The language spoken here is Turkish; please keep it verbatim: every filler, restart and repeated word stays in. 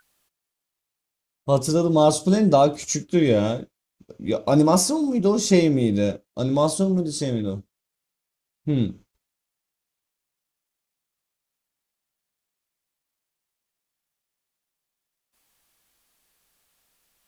Hatırladım, Marsupilami daha küçüktü ya. Ya animasyon muydu o, şey miydi? Animasyon muydu, şey miydi o? Hmm.